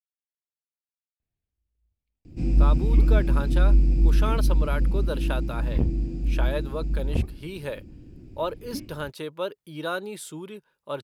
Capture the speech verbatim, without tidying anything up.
ताबूत का ढांचा कुषाण सम्राट को दर्शाता है, शायद वह कनिष्क ही है, और इस ढांचे पर ईरानी सूर्य और